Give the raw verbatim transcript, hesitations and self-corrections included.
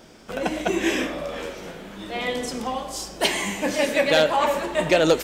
And some hearts. If you're gonna cough. Gotta look